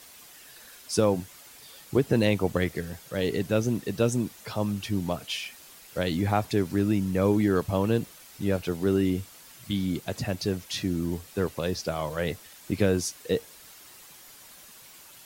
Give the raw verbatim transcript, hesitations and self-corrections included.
So with an ankle breaker, right, it doesn't it doesn't come too much, right? You have to really know your opponent. You have to really be attentive to their play style, right? Because it,